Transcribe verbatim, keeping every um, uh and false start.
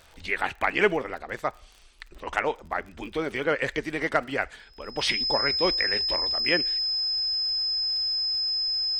llega a España y le muerde la cabeza. Entonces, claro, va a un punto de decir que es que tiene que cambiar. Bueno, pues sí, correcto, el entorno también.